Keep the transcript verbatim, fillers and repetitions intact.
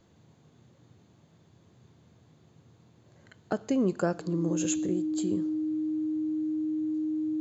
а ты никак не можешь прийти